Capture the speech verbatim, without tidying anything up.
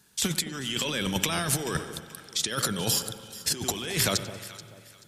structuur hier al helemaal klaar voor. Sterker nog, veel collega's